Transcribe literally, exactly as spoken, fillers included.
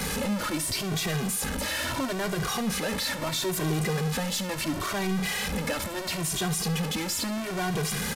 increased tensions. On another conflict, Russia's illegal invasion of Ukraine, the government has just introduced a new round of